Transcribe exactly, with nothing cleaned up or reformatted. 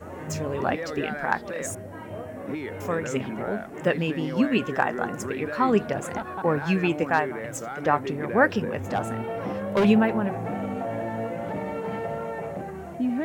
It's really like to be in practice. For example, that maybe you read the guidelines but your colleague doesn't, or you read the guidelines but the doctor you're working with doesn't, or you might want to